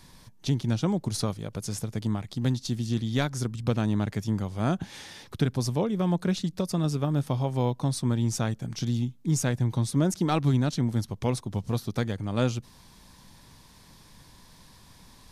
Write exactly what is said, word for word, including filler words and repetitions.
Dzięki naszemu kursowi A B C Strategii Marki będziecie wiedzieli, jak zrobić badanie marketingowe, które pozwoli wam określić to, co nazywamy fachowo consumer insightem, czyli insightem konsumenckim, albo inaczej mówiąc po polsku, po prostu tak jak należy.